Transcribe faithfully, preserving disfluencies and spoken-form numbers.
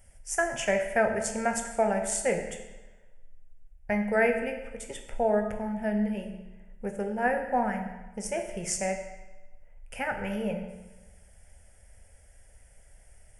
Sancho felt that he must follow suit, and gravely put his paw upon her knee with a low whine, as if he said, "Count me in."